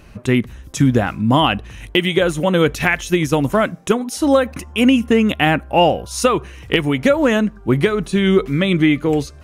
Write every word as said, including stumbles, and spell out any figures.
update to that mod. If you guys want to attach these on the front, don't select anything at all. So if we go in, we go to main vehicles,